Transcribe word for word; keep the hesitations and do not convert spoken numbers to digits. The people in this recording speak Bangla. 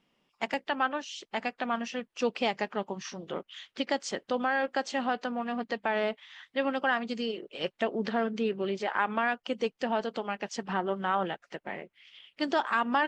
এক একটা মানুষ এক একটা মানুষের চোখে এক এক রকম সুন্দর। ঠিক আছে, তোমার কাছে হয়তো মনে হতে পারে যে, মনে করো আমি যদি একটা উদাহরণ দিয়ে বলি যে আমাকে দেখতে হয়তো তোমার কাছে ভালো নাও লাগতে পারে, কিন্তু আমার